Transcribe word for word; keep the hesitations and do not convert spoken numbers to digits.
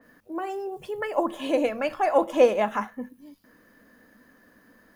ไม่ พี่ไม่โอเค ไม่ค่อยโอเคอะค่ะ